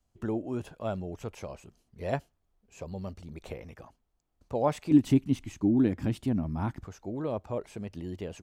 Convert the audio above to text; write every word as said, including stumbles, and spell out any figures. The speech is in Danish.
blodet og er motortosset. Ja, så må man blive mekaniker. På Roskilde Tekniske Skole er Christian og Mark på skoleophold som et led i deres